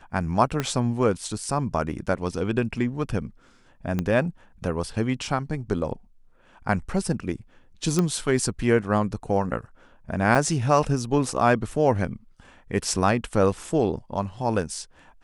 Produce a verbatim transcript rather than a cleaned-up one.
and mutter some words to somebody that was evidently with him, and then there was heavy tramping below. And presently Chisholm's face appeared round the corner, and as he held his bull's eye before him, its light fell full on Hollins,